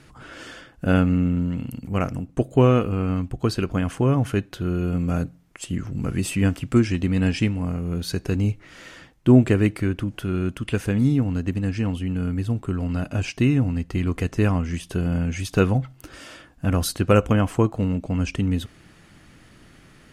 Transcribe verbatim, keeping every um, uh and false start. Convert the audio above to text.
Euh, voilà, donc pourquoi euh, pourquoi c'est la première fois? En fait, euh, bah, si vous m'avez suivi un petit peu, j'ai déménagé moi euh, cette année. Donc avec euh, toute euh, toute la famille, on a déménagé dans une maison que l'on a achetée. On était locataire juste euh, juste avant. Alors c'était pas la première fois qu'on qu'on achetait une maison.